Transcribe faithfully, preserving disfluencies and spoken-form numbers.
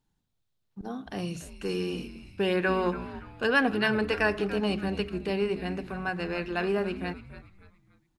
¿no? Este, pero, pues bueno, finalmente cada quien tiene diferente criterio y diferente forma de ver la vida, diferente